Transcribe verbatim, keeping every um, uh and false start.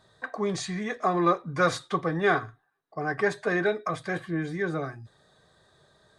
Coincidí amb la d'Estopanyà, quan aquesta eren els tres primers dies de l'any.